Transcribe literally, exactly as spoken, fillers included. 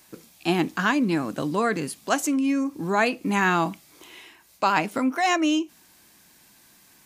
And I know the Lord is blessing you right now. Bye from Grammy.